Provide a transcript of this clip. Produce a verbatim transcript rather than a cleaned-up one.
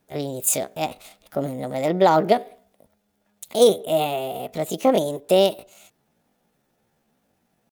all'inizio è come il nome del blog, e eh, praticamente